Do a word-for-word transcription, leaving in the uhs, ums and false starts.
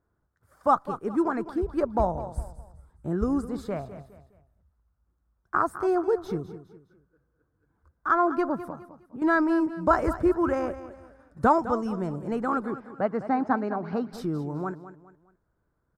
Fuck it. If you want to keep your balls and lose the shaft, I'll stand with you. I don't give a fuck. You know what I mean? But it's people that don't believe in it and they don't agree. But at the same time, they don't hate you and want.